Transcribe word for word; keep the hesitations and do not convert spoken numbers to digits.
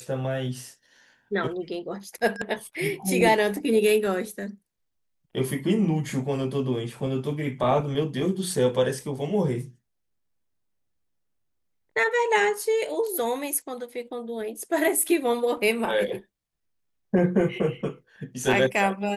mas Não, ninguém gosta. Te fico, garanto que ninguém gosta. eu fico inútil quando eu tô doente. Quando eu tô gripado, meu Deus do céu, parece que eu vou morrer. Na verdade, os homens, quando ficam doentes, parece que vão morrer mais. É. Isso é verdade. Acaba.